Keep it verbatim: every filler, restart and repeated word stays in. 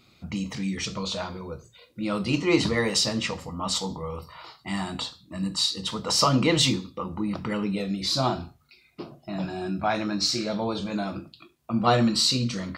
D three, you're supposed to have it with, you know, D three is very essential for muscle growth, and and it's it's what the sun gives you, but we barely get any sun. And then vitamin C, I've always been a, a vitamin C drinker.